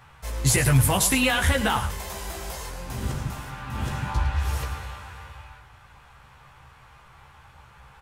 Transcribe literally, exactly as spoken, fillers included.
Zet hem vast in je agenda.